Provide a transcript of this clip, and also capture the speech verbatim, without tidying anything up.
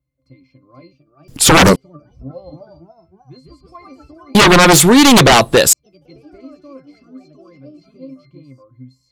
right? Sort of. This was quite a story. Yeah, when I was reading about this.